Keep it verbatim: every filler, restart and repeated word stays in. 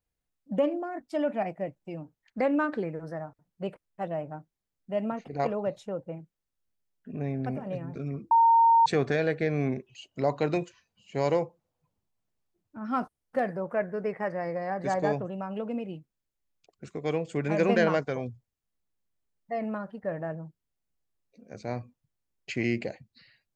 Denmark चलो try करती हूँ, डेनमार्क ले लो जरा, देखा जाएगा। डेनमार्क के लोग अच्छे होते हैं। नहीं पता नहीं यार। नहीं अच्छे होते हैं, लेकिन लॉक कर दूं? श्योर हो? हाँ कर दो कर दो, देखा जाएगा यार, किसको जायदाद थोड़ी मांग लोगे मेरी। किसको करूं? स्वीडन करूं, डेनमार्क डेनमार्क को, करूं? डेनमार्क ही कर डालो। ऐसा? ठीक है।